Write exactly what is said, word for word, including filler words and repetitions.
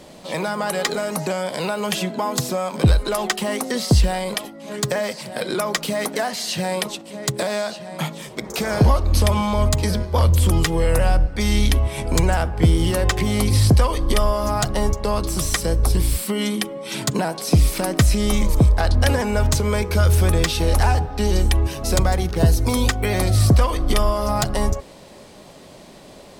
And I'm out at London, and I know she wants some, but that low K is change. Hey, that low K gas change. Yeah, because Potomac is bottles where I be, and I be at peace. Stole your heart and thought to set it free. Not too fatigued. I done enough to make up for the shit I did. Somebody pass me wrist. Stole your heart and